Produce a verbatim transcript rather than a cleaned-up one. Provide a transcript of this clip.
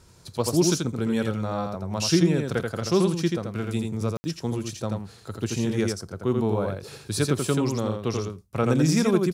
послушать, например, на там, машине трек хорошо звучит, там, например, день назад он звучит там как-то очень резко, такое бывает. То есть это все нужно тоже проанализировать и